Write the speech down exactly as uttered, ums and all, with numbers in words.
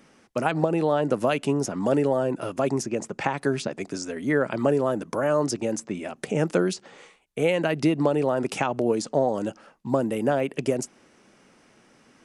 But I moneylined the Vikings. I moneylined uh, Vikings against the Packers. I think this is their year. I moneylined the Browns against the uh, Panthers. And I did moneyline the Cowboys on Monday night against